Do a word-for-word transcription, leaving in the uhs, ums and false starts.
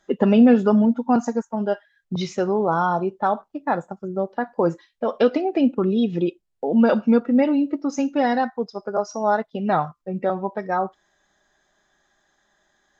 também me ajudou muito com essa questão da, de celular e tal, porque, cara, você tá fazendo outra coisa. Então, eu tenho tempo livre, o meu, o meu primeiro ímpeto sempre era, putz, vou pegar o celular aqui. Não, então eu vou pegar o